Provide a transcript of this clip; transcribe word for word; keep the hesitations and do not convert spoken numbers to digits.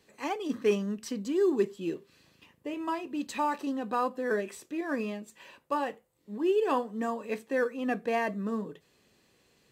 anything to do with you. They might be talking about their experience, but we don't know if they're in a bad mood.